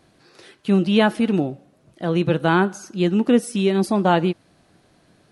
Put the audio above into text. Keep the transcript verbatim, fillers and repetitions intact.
que um dia afirmou: a liberdade e a democracia não são dádivas